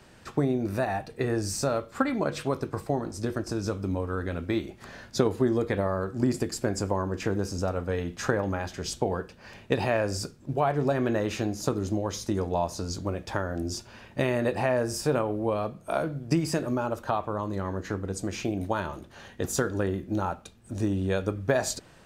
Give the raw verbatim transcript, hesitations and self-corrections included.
between that is uh, pretty much what the performance differences of the motor are going to be. So if we look at our least expensive armature, this is out of a Trailmaster Sport. It has wider laminations, so there's more steel losses when it turns, and it has, you know, uh, a decent amount of copper on the armature, but it's machine wound. It's certainly not the uh, the best